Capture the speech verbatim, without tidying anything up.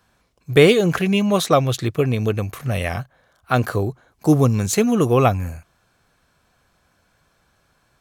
बे ओंख्रिनि मस्ला-मस्लिफोरनि मोदोमफ्रुनाया आंखौ गुबुन मोनसे मुलुगाव लाङो।